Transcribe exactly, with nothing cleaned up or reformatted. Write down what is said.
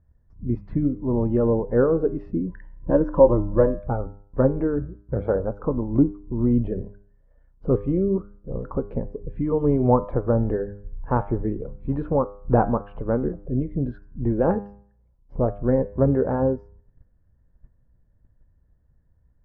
these two little yellow arrows that you see, that is called a ren uh, render, or sorry, that's called a loop region. So if you, oh, click cancel, if you only want to render half your video, if you just want that much to render, then you can just do that, select render as,